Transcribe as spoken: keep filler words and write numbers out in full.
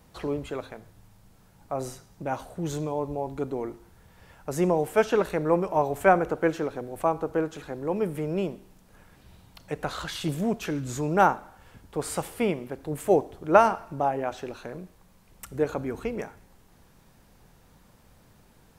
תחלואים שלכם. אז באחוז מאוד מאוד גדול. אז אם הרופא שלכם, לא, הרופא המטפל שלכם, הרופאה המטפלת שלכם, לא מבינים את החשיבות של תזונה, תוספים ותרופות לבעיה שלכם, דרך הביוכימיה,